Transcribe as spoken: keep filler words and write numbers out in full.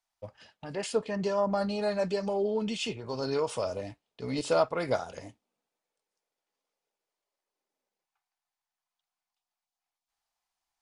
Adesso che andiamo a Manila e ne abbiamo undici, che cosa devo fare? Devo iniziare a pregare.